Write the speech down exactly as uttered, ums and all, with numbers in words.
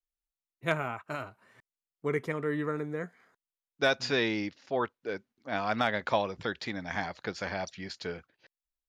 Yeah. What account are you running there? That's a four. Uh, well, I'm not going to call it a thirteen and a half because a half used to